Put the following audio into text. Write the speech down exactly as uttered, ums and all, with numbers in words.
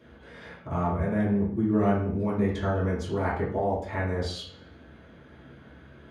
Um, and then we run one-day tournaments, racquetball, tennis,